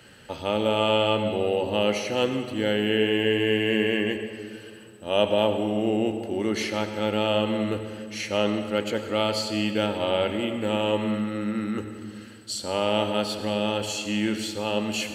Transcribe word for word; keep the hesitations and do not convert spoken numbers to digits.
Ahala moha shantyaye Abahu purushakaram Shankrachakrasidaharinam Sahasra shirsam